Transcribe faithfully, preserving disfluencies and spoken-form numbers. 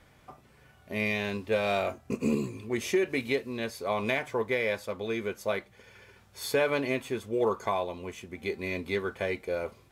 And uh, we should be getting this on natural gas. I believe it's like seven inches water column we should be getting in, give or take a